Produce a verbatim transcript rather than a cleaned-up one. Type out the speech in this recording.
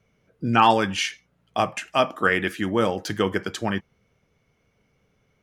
knowledge up, upgrade, if you will, to go get the twenty